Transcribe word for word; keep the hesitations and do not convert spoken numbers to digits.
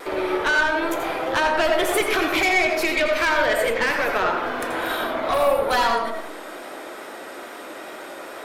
Um, uh, but does it compare to your palace in Agrabah? Oh, well,